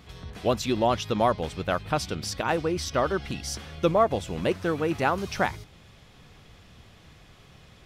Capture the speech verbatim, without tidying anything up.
Once you launch the marbles with our custom Skyway starter piece, the marbles will make their way down the track.